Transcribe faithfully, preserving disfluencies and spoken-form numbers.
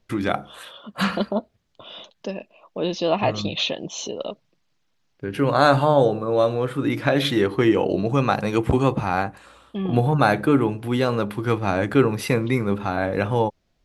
暑假。对，我就觉得还挺嗯，神奇的。对，这种爱好，我们玩魔术的一开始也会有，我们会买那个扑克牌，我们嗯会买各种不一样的扑克牌，各种限定的牌，然后